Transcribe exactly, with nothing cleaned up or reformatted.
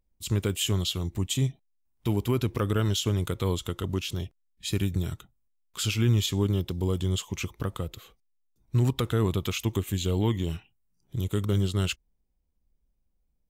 сметать все на своем пути, то вот в этой программе Sony каталась как обычный середняк. К сожалению, сегодня это был один из худших прокатов. Ну вот такая вот эта штука, физиология. Никогда не знаешь,